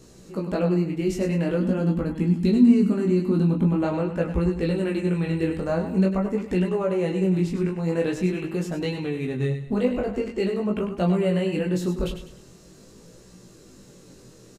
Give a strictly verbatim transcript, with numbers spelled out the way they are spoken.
தளபதி விஜய் சாரின் அறுபத்தாறாவது படத்தில் தெலுங்கு இயக்குனர் இயக்குவது மட்டுமல்லாமல் தற்பொழுது தெலுங்கு நடிகரும் இணைந்திருப்பதால் இந்த படத்தில் தெலுங்கு வாடை அதிகம் வீசிவிடுமோ என ரசிகர்களுக்கு சந்தேகம் எழுகிறது. ஒரே படத்தில் தெலுங்கு மற்றும் தமிழ் என இரண்டு சூப்பர்